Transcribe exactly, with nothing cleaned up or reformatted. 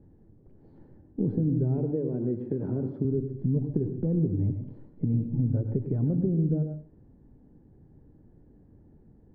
उस इंजार दे वाले फिर हर सूरत मुख्तलिफ पहलू ने यानी मुद्दत क़यामत दे इंजार